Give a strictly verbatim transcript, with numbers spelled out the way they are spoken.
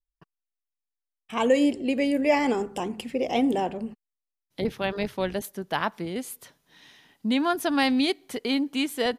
Hallo, liebe Juliana, und danke für die Einladung. Ich freue mich voll, dass du da bist. Nimm uns einmal mit in diese